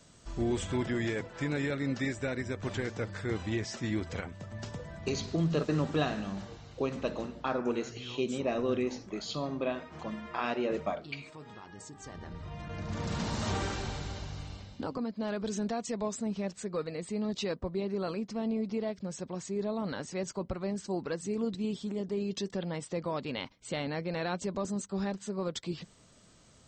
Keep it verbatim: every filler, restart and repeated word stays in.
U studiju je Tina Jelin Dizdari za početak vijesti jutra. Es un terreno plano, cuenta con árboles generadores de sombra con área de parque. Nogometna reprezentacija Bosne i Hercegovine sinoć je pobjedila Litvaniju i direktno se plasirala na svjetsko prvenstvo u Brazilu dvije hiljade četrnaeste. godine. Sjajna generacija bosansko-hercegovačkih